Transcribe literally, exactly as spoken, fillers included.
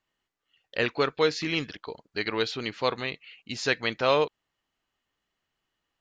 El cuerpo es cilíndrico, de grueso uniforme y segmentado con una línea transversal.